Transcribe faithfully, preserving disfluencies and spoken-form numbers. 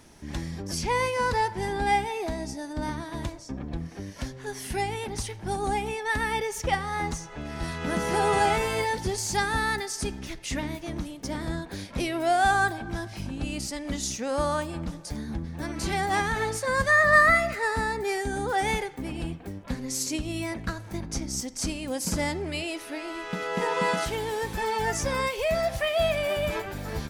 Tangled up in layers of lies, afraid to strip away my disguise, but the weight of dishonesty kept dragging me down, eroding my peace and destroying the town, until I saw the light, a new way to be. Honesty and authenticity will set me free. The truth will set you free.